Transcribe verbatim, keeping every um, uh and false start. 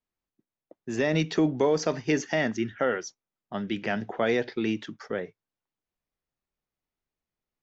Then he took both of his hands in hers and began quietly to pray.